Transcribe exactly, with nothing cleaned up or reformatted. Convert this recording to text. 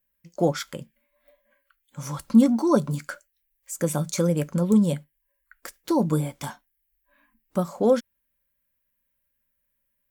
кошкой. «Вот негодник», — сказал человек на Луне. «Кто бы это?» Похоже,